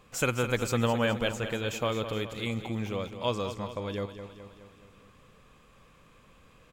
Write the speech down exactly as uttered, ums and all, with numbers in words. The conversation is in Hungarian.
Szeretettel köszöntöm a Majan Percek kedves hallgatóit, én Kun Zsolt, azaz Maka vagyok.